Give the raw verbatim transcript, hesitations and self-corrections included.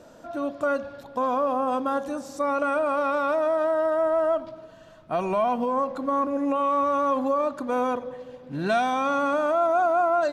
قد قامت الصلاة الله أكبر الله أكبر لا